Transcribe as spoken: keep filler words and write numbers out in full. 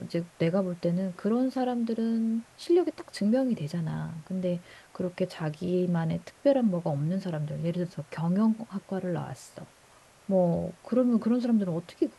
이제 내가 볼 때는 그런 사람들은 실력이 딱 증명이 되잖아. 근데 그렇게 자기만의 특별한 뭐가 없는 사람들, 예를 들어서 경영학과를 나왔어. 뭐, 그러면 그런 사람들은 어떻게 그